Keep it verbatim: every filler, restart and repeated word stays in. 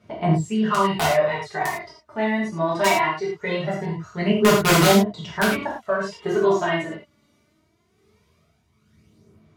and C. holly bioextract. Clarins Multi-Active Cream has been clinically proven to target the first physical signs of